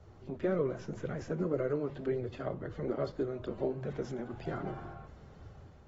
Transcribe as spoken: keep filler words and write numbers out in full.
in piano lessons, and I said, no, but I don't want to bring the child back from the hospital into a home that doesn't have a piano.